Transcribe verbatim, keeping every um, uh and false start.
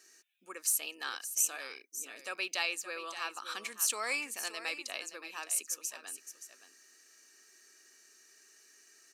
would have seen that. So, you know, there'll be days where we'll have one hundred stories, and then there may be days where we have six or seven.